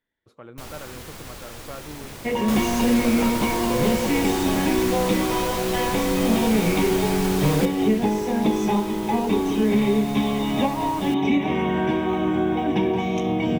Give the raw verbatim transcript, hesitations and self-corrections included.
los cuales matar. Al único que mataron fue a Dewey.